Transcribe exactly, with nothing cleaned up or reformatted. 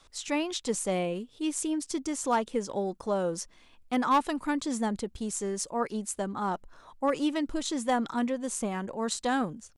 Strange to say, he seems to dislike his old clothes and often crunches them to pieces or eats them up, or even pushes them under the sand or stones.